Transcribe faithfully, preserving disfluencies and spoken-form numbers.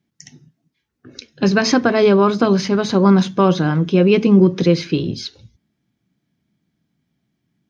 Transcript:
Es va separar llavors de la seva segona esposa, amb qui havia tingut tres fills.